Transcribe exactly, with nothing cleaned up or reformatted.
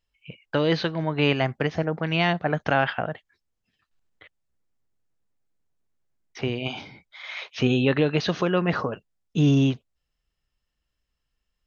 Todo eso como que la empresa lo ponía para los trabajadores. Sí, sí, yo creo que eso fue lo mejor. Y